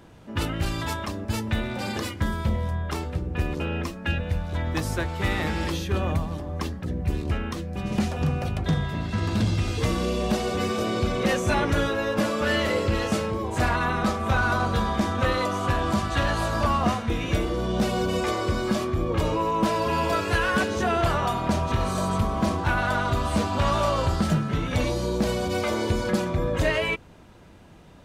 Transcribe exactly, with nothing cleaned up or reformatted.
This I can be sure. Yes, I'm running away this time. Found a place that's just for me. Ooh, I'm not sure just who I'm supposed to be. Take